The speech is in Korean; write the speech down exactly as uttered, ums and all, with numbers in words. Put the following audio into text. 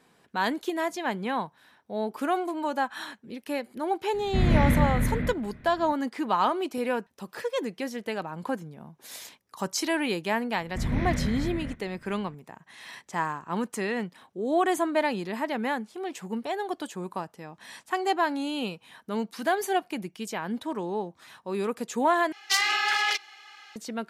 많긴 하지만요. 어, 그런 분보다 이렇게 너무 팬이어서 선뜻 못 다가오는 그 마음이 되려 더 크게 느껴질 때가 많거든요. 거칠어로 얘기하는 게 아니라 정말 진심이기 때문에 그런 겁니다. 자, 아무튼 오래 선배랑 일을 하려면 힘을 조금 빼는 것도 좋을 것 같아요. 상대방이 너무 부담스럽게 느끼지 않도록 어, 이렇게 좋아하는 그렇지만